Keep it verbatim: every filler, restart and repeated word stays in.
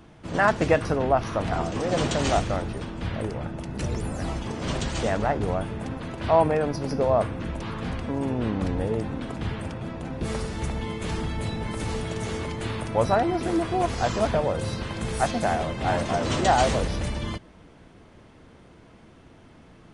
Not to get to the left somehow. You're gonna turn left, aren't you? There you are. There you are. Damn right you are. Oh, maybe I'm supposed to go up. Hmm, maybe. Was I in this room before? I feel like I was. I think I, I, I yeah, I was.